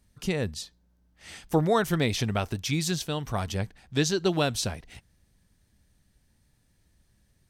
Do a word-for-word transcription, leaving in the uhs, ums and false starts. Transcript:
kids. For more information about the Jesus Film Project, visit the website